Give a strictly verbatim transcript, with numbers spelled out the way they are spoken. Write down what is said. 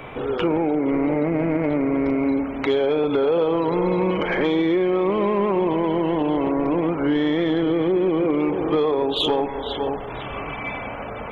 كلمح بالبصر